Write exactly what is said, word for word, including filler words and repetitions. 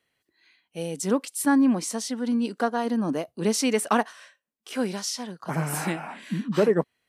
えー、ジロ吉さんにも久しぶりに伺えるので嬉しいです。あれ、今日いらっしゃる方ですね。誰が